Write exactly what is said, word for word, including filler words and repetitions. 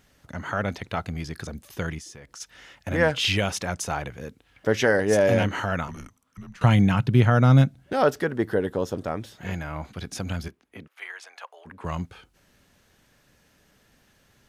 I'm hard on TikTok and music because I'm thirty-six and yeah. I'm just outside of it. For sure, yeah. And yeah. I'm hard on it. And I'm trying not to be hard on it. No, it's good to be critical sometimes. I know, but it sometimes it, it veers into old grump.